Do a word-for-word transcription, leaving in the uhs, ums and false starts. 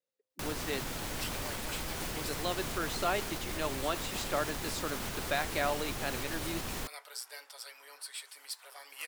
was it was it love at first sight? Did you know once you started this sort of the back alley kind of interview? Pana prezydenta zajmujących się tymi sprawami